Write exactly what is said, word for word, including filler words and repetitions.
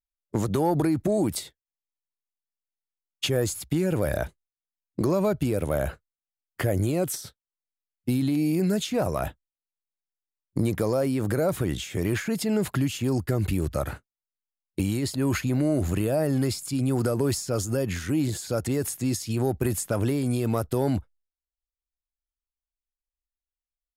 В добрый путь! Часть первая. Глава первая. Конец или начало? Николай Евграфович решительно включил компьютер. Если уж ему в реальности не удалось создать жизнь в соответствии с его представлением о том,